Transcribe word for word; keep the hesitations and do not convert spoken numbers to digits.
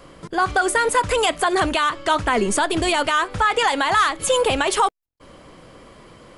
樂道三七聽日震撼價，各大連鎖店都有㗎，快啲嚟買啦，千祈咪錯。